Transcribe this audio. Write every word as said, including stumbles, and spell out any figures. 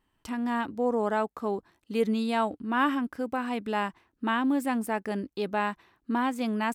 थाङा बर रावखौ लिरनियाव मा हांखो बाहायब्ला मा मोजां जागोन एबा मा जेंना